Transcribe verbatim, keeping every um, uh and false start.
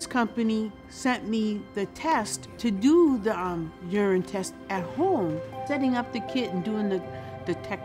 company sent me the test to do the um, urine test at home, setting up the kit and doing the, the tech